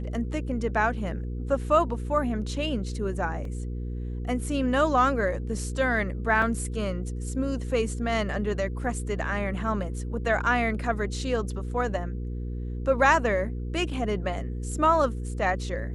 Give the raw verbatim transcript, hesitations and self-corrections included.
and thickened about him, the foe before him changed to his eyes, and seemed no longer the stern, brown-skinned, smooth-faced men under their crested iron helmets with their iron-covered shields before them, but rather big-headed men, small of stature,